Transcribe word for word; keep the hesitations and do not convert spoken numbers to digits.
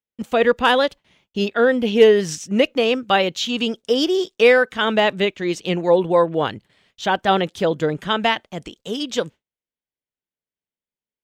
fighter pilot. He earned his nickname by achieving eighty air combat victories in World War One. Shot down and killed during combat at the age of